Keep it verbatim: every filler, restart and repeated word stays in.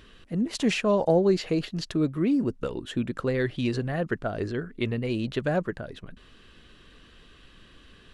And Mister Shaw always hastens to agree with those who declare he is an advertiser in an age of advertisement.